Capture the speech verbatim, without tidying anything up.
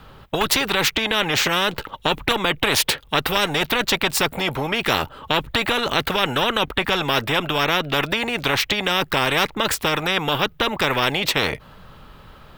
ઓછી દ્રષ્ટિના નિષ્ણાત ઓપ્ટોમેટ્રિસ્ટ અથવા નેત્ર ચિકિત્સકની ભૂમિકા ઓપ્ટિકલ અથવા નોન ઓપ્ટિકલ માધ્યમ દ્વારા દર્દીની દ્રષ્ટિના કાર્યાત્મક સ્તરને મહત્તમ કરવાની છે.